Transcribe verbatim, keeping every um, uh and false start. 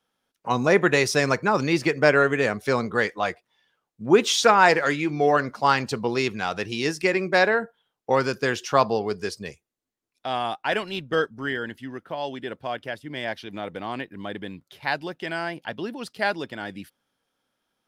on Labor Day saying like, no, the knee's getting better every day. I'm feeling great. Like, which side are you more inclined to believe now, that he is getting better or that there's trouble with this knee? Uh, I don't need Bert Breer. And if you recall, we did a podcast. You may actually have not have been on it. It might have been Kadlick and I. I believe it was Kadlick and I, the